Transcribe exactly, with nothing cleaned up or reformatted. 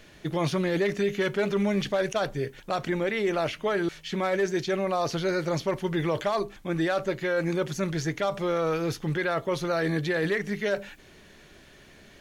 de consum electric pentru municipalitate, la primărie, la școli și mai ales, de ce nu, la asociația de transport public local, unde iată că ne dă puțin peste cap scumpirea costului la energia electrică.